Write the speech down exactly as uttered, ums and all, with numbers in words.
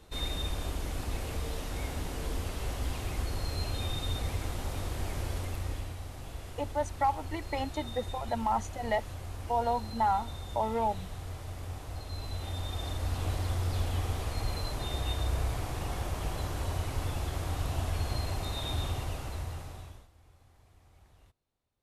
It was probably painted before the master left Bologna for Rome.